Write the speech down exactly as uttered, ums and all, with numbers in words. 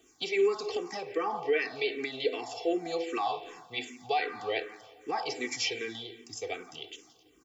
If you were to compare brown bread made mainly of wholemeal flour with white bread, what is nutritionally disadvantaged?